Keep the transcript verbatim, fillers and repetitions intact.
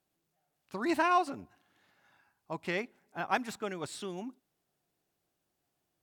three thousand. Okay, I'm just going to assume